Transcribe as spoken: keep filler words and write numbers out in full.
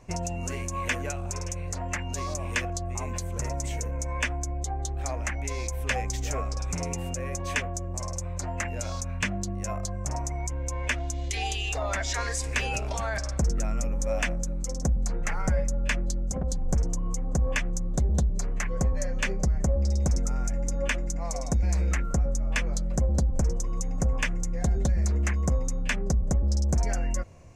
Leg head, yeah. Leg head, I'm a flex trip. Call it big flex trip. Big flex trip. Uh, yeah, yeah. Uh. Or tryna speed or. Y'all know the vibe. Alright. Look at that leg, man. Alright. Oh, man. Hold up. God damn. We gotta go.